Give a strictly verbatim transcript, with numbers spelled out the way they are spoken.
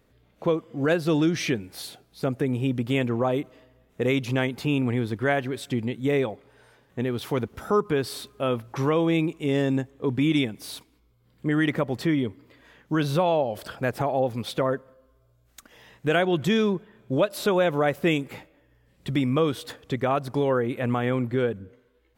quote, resolutions, something he began to write at age nineteen when he was a graduate student at Yale. And it was for the purpose of growing in obedience. Let me read a couple to you. Resolved, that's how all of them start, that I will do whatsoever I think to be most to God's glory and my own good,